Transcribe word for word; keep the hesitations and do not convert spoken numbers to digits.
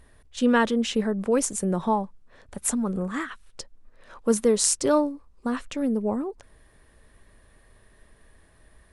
She imagined she heard voices in the hall, that someone laughed. Was there still laughter in the world?